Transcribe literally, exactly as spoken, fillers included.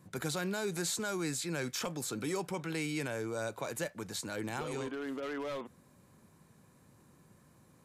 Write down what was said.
Because I know the snow is, you know, troublesome, but you're probably, you know, uh, quite adept with the snow now. Well, you're... we're doing very well.